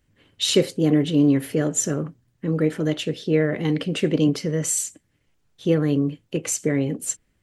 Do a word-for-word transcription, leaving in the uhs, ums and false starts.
shift the energy in your field. So I'm grateful that you're here and contributing to this healing experience.